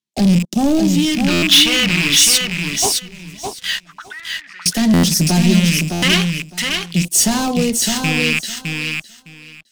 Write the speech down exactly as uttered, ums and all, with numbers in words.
On powie do ciebie słów, zostaniesz zbawiony i cały, cały twój